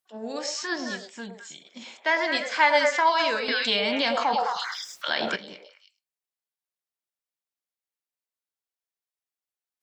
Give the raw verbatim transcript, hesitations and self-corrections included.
不是你自己，但是你猜的稍微有一点点靠谱了一点点。